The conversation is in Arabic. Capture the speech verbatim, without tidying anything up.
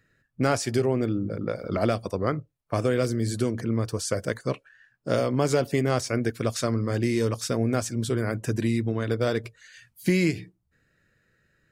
ناس يديرون العلاقة طبعا، فهذول لازم يزيدون كل ما توسعت أكثر. ما زال في ناس عندك في الأقسام المالية والأقسام والناس المسؤولين عن التدريب وما إلى ذلك. فيه